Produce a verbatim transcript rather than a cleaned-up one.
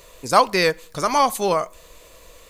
is out there, because I'm all for